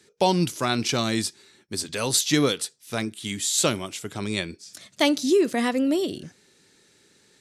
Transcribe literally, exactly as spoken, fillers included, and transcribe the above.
Bond franchise. Miss Adele Stewart, thank you so much for coming in. Thank you for having me.